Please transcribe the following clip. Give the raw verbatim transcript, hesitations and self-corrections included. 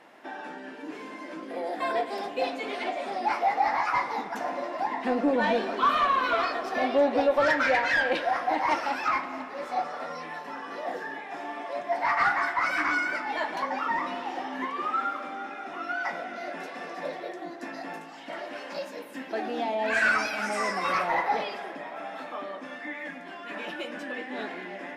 Nanggugulo ko lang di ako eh. Pag niyaya yung umuwi, magagalit. Oo. Nag-enjoy na.